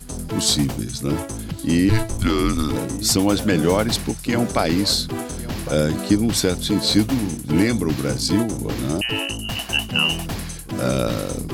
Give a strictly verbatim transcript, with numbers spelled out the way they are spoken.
possíveis, né? E uh, são as melhores porque é um país uh, que, num certo sentido, lembra o Brasil, né? Uh,